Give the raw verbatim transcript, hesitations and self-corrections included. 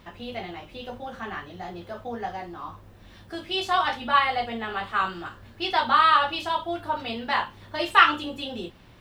พี่แต่ไหนๆพี่ก็พูดขนาดนี้แล้วนิดก็พูดแล้วกันเนาะคือพี่ชอบอธิบายอะไรเป็นนามธรรมอ่ะพี่จะบ้าพี่ชอบพูดคอมเมนต์แบบเฮ้ยฟังจริงๆดิ